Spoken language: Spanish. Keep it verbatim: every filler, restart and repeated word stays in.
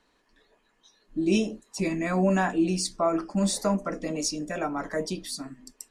Lee tiene una Les Paul Custom perteneciente a la marca Gibson.